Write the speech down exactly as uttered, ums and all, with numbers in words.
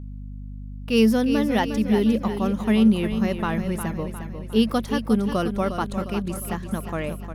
কেইজনমান ৰাতি বিয়লি অকলশৰে নিৰ্ভয়ে পাৰ হৈ যাব, এই কথা কোনো গল্পৰ পাঠকে বিশ্বাস নকৰে।